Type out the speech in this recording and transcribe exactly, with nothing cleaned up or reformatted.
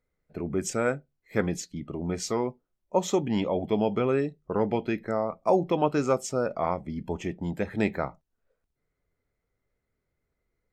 trubice, chemický průmysl, osobní automobily, robotika, automatizace a výpočetní technika.